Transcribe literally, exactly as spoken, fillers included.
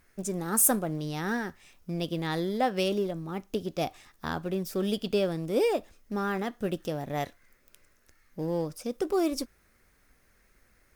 கொஞ்சம் நாசம் பண்ணியா, இன்னைக்கு நல்லா வேலியில் மாட்டிக்கிட்ட அப்படின்னு சொல்லிக்கிட்டே வந்து மானை பிடிக்க வர்றார். ஓ செத்து போயிருச்சு